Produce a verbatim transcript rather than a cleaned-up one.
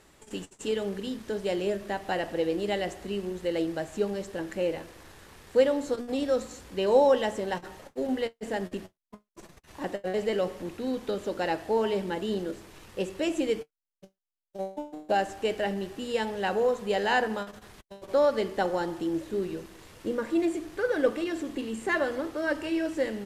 se hicieron gritos de alerta para prevenir a las tribus de la invasión extranjera. Fueron sonidos de olas en las cumbres antipáticas a través de los pututos o caracoles marinos, especie de ondas que transmitían la voz de alarma por todo el Tahuantinsuyo. Imagínense todo lo que ellos utilizaban, ¿no? Todos aquellos eh,